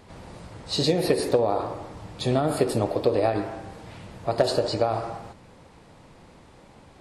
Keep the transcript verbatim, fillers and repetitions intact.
四旬節とは受難節のことであり、私たちが